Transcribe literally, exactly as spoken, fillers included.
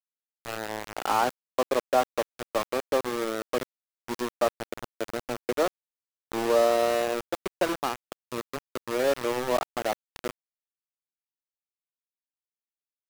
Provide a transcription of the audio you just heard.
قعدت الفترة بتاعت تلتاشر فترة الجذور بتاعت الإنترنت وكده، وكان بيتكلم عن الرواية اللي هو أحمد عبد